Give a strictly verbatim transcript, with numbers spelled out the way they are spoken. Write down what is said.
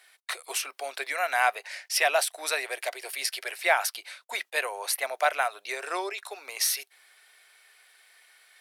o sul ponte di una nave si ha la scusa di aver capito fischi per fiaschi. Qui però stiamo parlando di errori commessi